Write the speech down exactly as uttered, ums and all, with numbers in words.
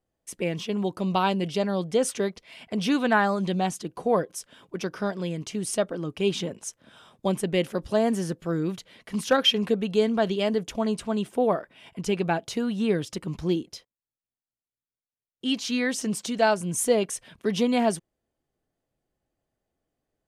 Expansion will combine the General District and Juvenile and Domestic Courts, which are currently in two separate locations. Once a bid for plans is approved, construction could begin by the end of twenty twenty-four and take about two years to complete. Each year since two thousand six, Virginia has